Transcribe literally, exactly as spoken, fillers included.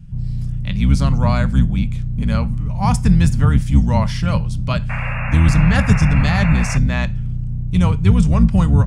And he was on Raw every week. You know, Austin missed very few Raw shows, but there was a method to the madness in that, you know, there was one point where